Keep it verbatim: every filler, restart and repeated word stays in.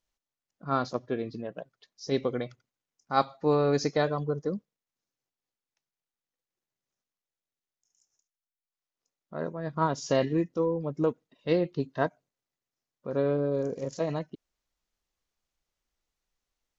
हाँ, software engineer, right, सही पकड़े। आप अ, वैसे क्या काम करते हो? अरे भाई, हाँ, सैलरी तो मतलब है ठीक ठाक, पर अ, ऐसा है ना कि